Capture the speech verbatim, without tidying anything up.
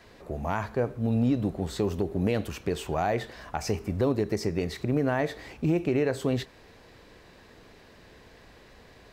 Comarca, munido com seus documentos pessoais, a certidão de antecedentes criminais e requerer ações